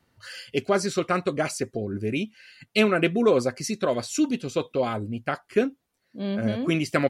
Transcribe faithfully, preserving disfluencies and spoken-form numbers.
e quasi soltanto gas e polveri. È una nebulosa che si trova subito sotto Alnitak, mm-hmm. eh, quindi stiamo